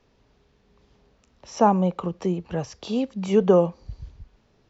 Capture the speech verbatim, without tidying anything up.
самые крутые броски в дзюдо